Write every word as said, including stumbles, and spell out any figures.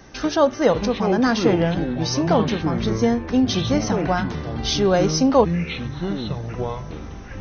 出售自有住房的纳税人与新购住房之间应直接相关，视为新购。应直接相关。